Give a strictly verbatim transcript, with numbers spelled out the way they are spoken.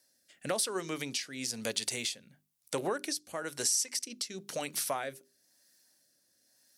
and also removing trees and vegetation. The work is part of the sixty-two point five